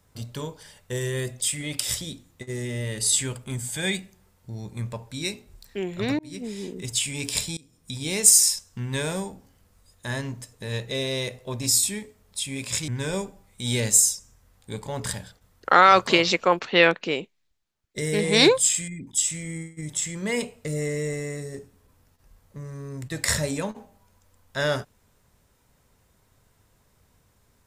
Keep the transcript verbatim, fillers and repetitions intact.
Dito, euh, tu écris euh, sur une feuille ou un papier, un papier, Mhm. et tu écris yes, no, and, euh, et au-dessus, tu écris no, yes, le contraire, Ah, ok, d'accord? j'ai compris, ok. Mhm. Et tu, tu, tu mets euh, hum, deux crayons, un